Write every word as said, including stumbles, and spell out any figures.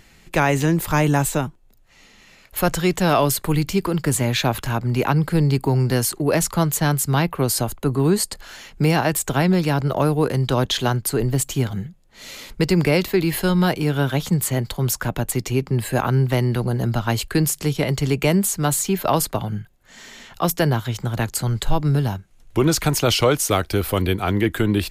Geiseln freilasse. Vertreter aus Politik und Gesellschaft haben die Ankündigung des U S-Konzerns Microsoft begrüßt, mehr als drei Milliarden Euro in Deutschland zu investieren. Mit dem Geld will die Firma ihre Rechenzentrumskapazitäten für Anwendungen im Bereich künstlicher Intelligenz massiv ausbauen. Aus der Nachrichtenredaktion Torben Müller. Bundeskanzler Scholz sagte von den angekündigten